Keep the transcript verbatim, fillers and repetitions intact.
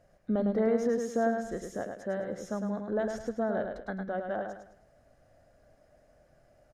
Mendoza's services sector is somewhat less developed and diverse.